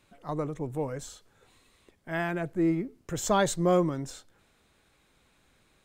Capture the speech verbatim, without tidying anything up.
other little voice. And at the precise moment,